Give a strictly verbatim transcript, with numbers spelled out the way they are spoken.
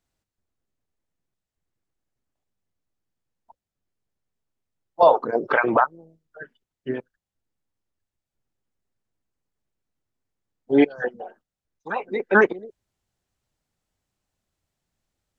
Wow, keren, keren banget. Iya, iya, iya. Ini, ini, ini, ini